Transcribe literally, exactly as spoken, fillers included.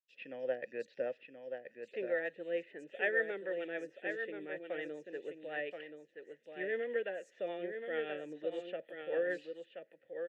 and all that good stuff, and all that good Congratulations. stuff. Congratulations. I remember when I was finishing my finals, it was like, finals, it was like, do you remember that song remember from that song Little Shop of Horrors? Little Shop of Horrors?